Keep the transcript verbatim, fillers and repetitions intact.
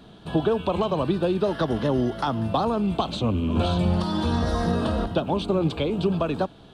Pugueu parlar de la vida i del que vulgueu amb Alan Parsons. Demostra'ns que ets un veritable...